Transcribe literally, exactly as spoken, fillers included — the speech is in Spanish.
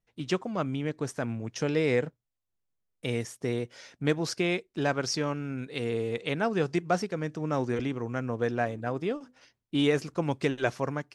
Y yo como a mí me cuesta mucho leer, este, me busqué la versión eh, en audio, di- básicamente un audiolibro, una novela en audio, y es como que la forma